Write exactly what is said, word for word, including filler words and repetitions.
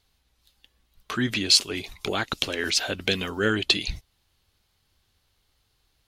Previously, black players had been a rarity.